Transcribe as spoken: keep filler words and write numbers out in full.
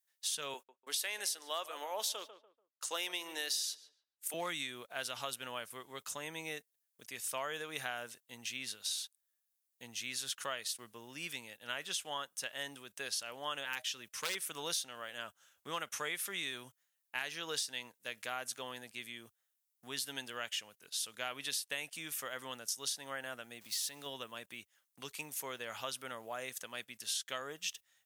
So we're saying this in love, and we're also claiming this for you as a husband and wife. We're, we're claiming it with the authority that we have in Jesus, in Jesus Christ. We're believing it. And I just want to end with this. I want to actually pray for the listener right now. We want to pray for you as you're listening that God's going to give you wisdom and direction with this. So God, we just thank you for everyone that's listening right now that may be single, that might be looking for their husband or wife, that might be discouraged.